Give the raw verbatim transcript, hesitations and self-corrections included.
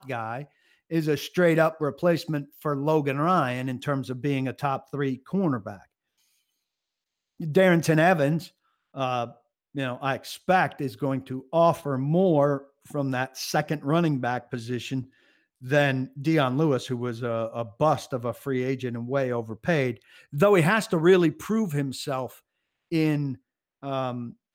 guy is a straight up replacement for Logan Ryan in terms of being a top three cornerback. Darrington Evans, uh, you know, I expect is going to offer more from that second running back position than Dion Lewis, who was a, a bust of a free agent and way overpaid, though he has to really prove himself in um,